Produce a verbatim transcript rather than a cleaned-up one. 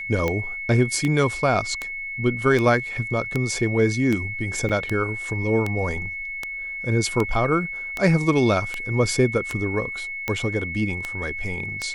No, I have seen no flask, but very like have not come the same way as you, being sent out here from Lower Moyne. And as for powder, I have little left, and must save that for the rooks, or shall get a beating for my pains.